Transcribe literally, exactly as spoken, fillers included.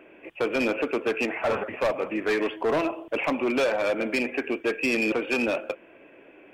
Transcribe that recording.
سجلنا ستة وثلاثين حالة إصابة بفيروس كورونا. الحمد لله من بين ستة وثلاثين سجلنا